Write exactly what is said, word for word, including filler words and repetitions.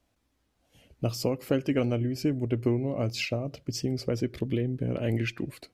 Nach sorgfältiger Analyse wurde Bruno als Schad- beziehungsweise Problembär eingestuft.